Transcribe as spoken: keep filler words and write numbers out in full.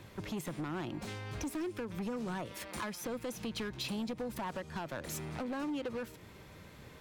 for peace of mind. Designed for real life, our sofas feature changeable fabric covers, allowing you to ref-